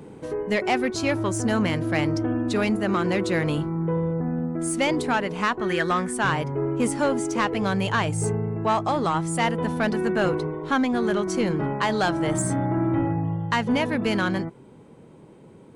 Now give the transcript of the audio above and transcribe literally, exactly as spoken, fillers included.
Their ever-cheerful snowman friend joined them on their journey. Sven trotted happily alongside, his hooves tapping on the ice, while Olaf sat at the front of the boat, humming a little tune. I love this. I've never been on an